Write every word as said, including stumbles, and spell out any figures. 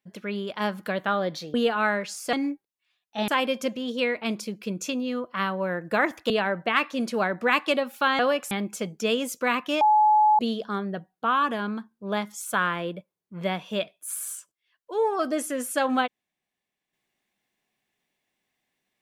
three of Garthology. We are so excited to be here and to continue our Garth. We are back into our bracket of fun, and today's bracket will be on the bottom left side, the hits. Oh, this is so much.